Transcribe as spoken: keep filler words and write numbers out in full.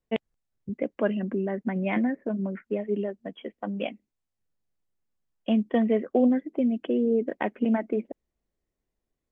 Por ejemplo, las mañanas son muy frías y las noches también. Entonces uno se tiene que ir aclimatizando